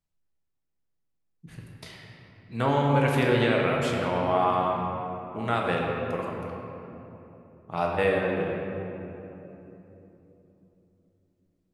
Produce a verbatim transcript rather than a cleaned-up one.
No me refiero a J R R, sino a una Adele, por ejemplo. Adele.